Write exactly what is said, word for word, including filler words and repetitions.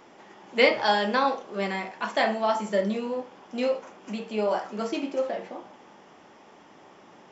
then uh now when I after I move house is the new new B_T_O what you got see B_T_O flat before